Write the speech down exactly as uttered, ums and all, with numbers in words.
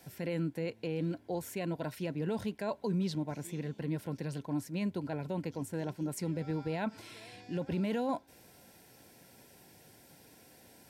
referente en oceanografía biológica. Hoy mismo va a recibir el premio Fronteras del Conocimiento, un galardón que concede la Fundación B B V A. Lo primero,